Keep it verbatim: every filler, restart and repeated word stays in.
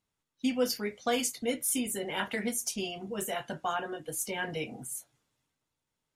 He was replaced mid-season after his team was at the bottom of the standings.